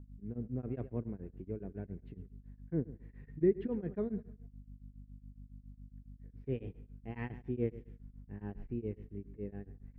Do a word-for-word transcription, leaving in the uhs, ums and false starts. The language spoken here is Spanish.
No, no había forma de que yo le hablara en chino. De hecho, me acaban... Sí, así es, así es, literal.